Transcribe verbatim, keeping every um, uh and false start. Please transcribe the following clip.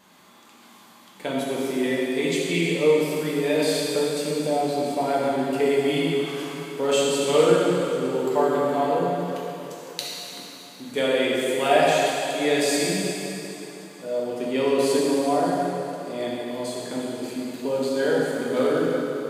Comes with the H P O three S thirteen thousand five hundred K V brushless motor, a little carbon collar. You've got a flash D S C uh, with a yellow signal wire, and it also comes with a few plugs there for the motor.